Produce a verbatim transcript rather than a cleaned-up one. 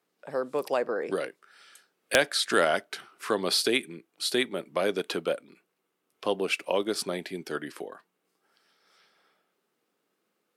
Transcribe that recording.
her book library. Right. Extract from a state- statement by the Tibetan, published August nineteen thirty-four.